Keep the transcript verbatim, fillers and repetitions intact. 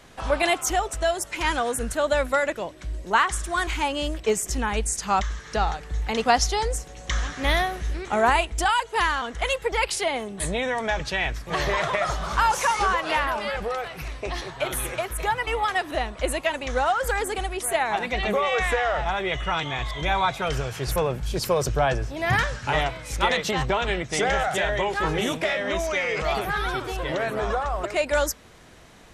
We're going to tilt those panels until they're vertical. Last one hanging is tonight's top dog. Any questions? No. All right, Dog Pound, any predictions? And neither of them have a chance. Oh, come on now. It's, it's going to be one of them. Is it going to be Rose or is it going to be Sarah? I think it's going to be Sarah. That'll be a crime match. You got to watch Rose, though. She's full of, she's full of surprises. You know? Yeah. Not that she's done anything. Sarah. Yeah, both for me. You can't do it. Okay, girls.